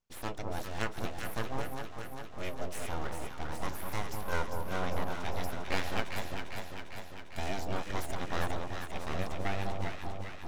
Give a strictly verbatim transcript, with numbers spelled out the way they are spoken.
something was happening somewhere, we would saw it. There was that sense of knowing that there is no pressure. There is no question about it. If there is anybody,